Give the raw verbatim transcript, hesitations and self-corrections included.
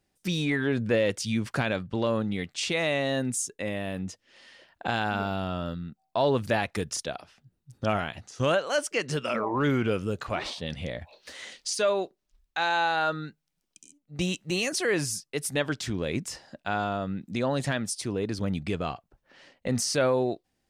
fear that you've kind of blown your chance and um, all of that good stuff. All right, so let, let's get to the root of the question here. So um, the the answer is it's never too late. Um, the only time it's too late is when you give up. And so